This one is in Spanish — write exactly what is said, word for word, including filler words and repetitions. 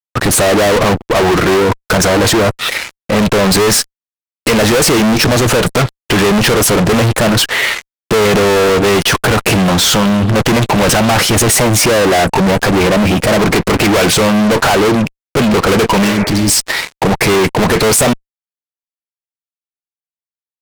porque estaba ya aburrido, cansado de la ciudad. Entonces, en la ciudad sí hay mucho más oferta, pues hay muchos restaurantes mexicanos, pero de hecho creo que no son, no tienen como esa magia, esa esencia de la comida callejera mexicana, porque porque igual son locales, pues, locales de comida, entonces como que como que todo está